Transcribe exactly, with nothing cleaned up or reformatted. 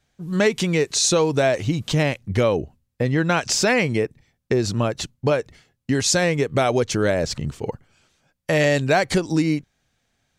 making it so that he can't go. And you're not saying it as much, but you're saying it by what you're asking for. And that could lead